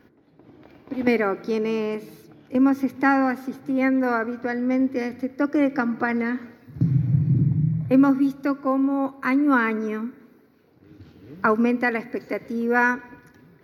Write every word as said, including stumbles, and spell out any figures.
Primero, quienes hemos estado asistiendo habitualmente a este toque de campana, hemos visto cómo año a año aumenta la expectativa